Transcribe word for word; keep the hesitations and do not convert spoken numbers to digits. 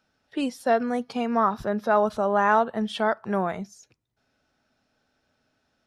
piece suddenly came off and fell with a loud and sharp noise.